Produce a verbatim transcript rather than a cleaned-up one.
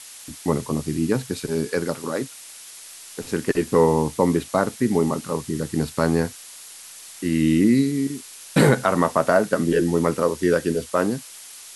bueno, conocidillas, que es Edgar Wright. Es el que hizo Zombies Party, muy mal traducida aquí en España. Y Arma Fatal, también muy mal traducida aquí en España.